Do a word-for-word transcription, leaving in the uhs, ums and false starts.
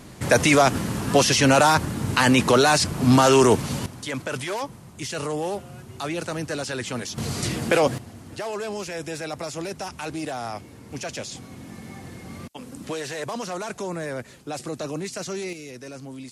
expectativa posesionará a Nicolás Maduro, quien perdió y se robó abiertamente las elecciones. Pero ya volvemos eh, desde la plazoleta. Alvira, muchachas. Pues eh, vamos a hablar con eh, las protagonistas hoy eh, de las movilizaciones.